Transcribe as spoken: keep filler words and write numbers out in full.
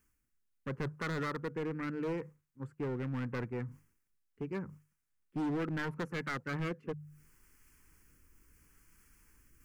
पचहत्तर हजार रुपये तेरे मान ले उसके हो गए मॉनिटर के, ठीक है। कीबोर्ड माउस का सेट आता है